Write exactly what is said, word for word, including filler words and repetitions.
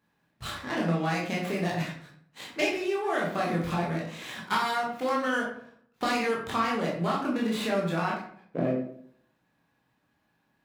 I don't know why I can't say that. Maybe you were a fighter pilot. Uh, former fighter pilot. Welcome to the show, Jock. Right.